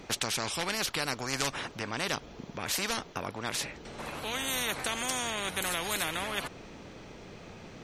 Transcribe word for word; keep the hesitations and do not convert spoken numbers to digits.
estos jóvenes que han acudido de manera masiva a vacunarse. Hoy estamos de enhorabuena, ¿no?